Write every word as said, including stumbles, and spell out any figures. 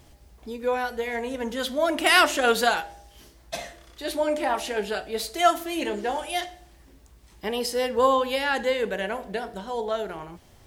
You go out there and even just one cow shows up. Just one cow shows up. You still feed them, don't you? And he said, well, yeah, I do, but I don't dump the whole load on them.